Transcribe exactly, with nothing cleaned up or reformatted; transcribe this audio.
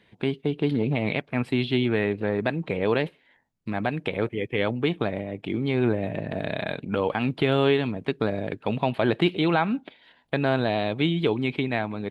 cái cái cái nhãn hàng ép em xê giê về về bánh kẹo đấy. Mà bánh kẹo thì thì ông biết là kiểu như là đồ ăn chơi đó, mà tức là cũng không phải là thiết yếu lắm. Cho nên là ví dụ như khi nào mà người